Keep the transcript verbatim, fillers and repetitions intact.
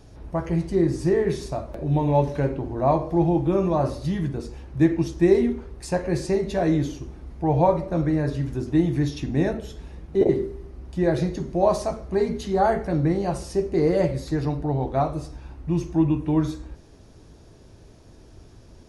para que a gente exerça o Manual do Crédito Rural, prorrogando as dívidas de custeio, que se acrescente a isso, prorrogue também as dívidas de investimentos e que a gente possa pleitear também as C P Rs sejam prorrogadas dos produtores